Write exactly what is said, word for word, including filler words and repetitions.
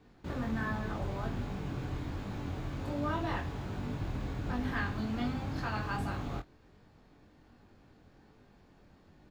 แต่มันนานแล้วกูว่าแบบปัญหามึงแม่งคาราคาซัง